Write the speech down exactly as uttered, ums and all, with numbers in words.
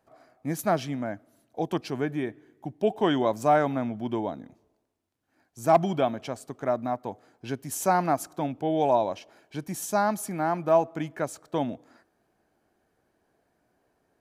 nesnažíme o to, čo vedie ku pokoju a vzájomnému budovaniu. Zabúdame častokrát na to, že ty sám nás k tomu povolávaš, že ty sám si nám dal príkaz k tomu.